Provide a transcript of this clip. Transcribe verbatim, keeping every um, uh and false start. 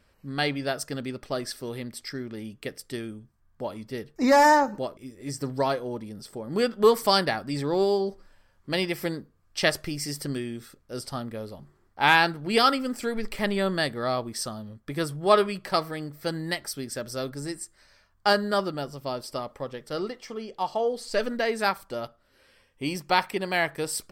maybe that's going to be the place for him to truly get to do what he did. Yeah. What is the right audience for him. We'll, we'll find out. These are all many different chess pieces to move as time goes on. And we aren't even through with Kenny Omega, are we, Simon? Because what are we covering for next week's episode? Because it's another Meltzer five-star project. Uh, literally a whole seven days after he's back in America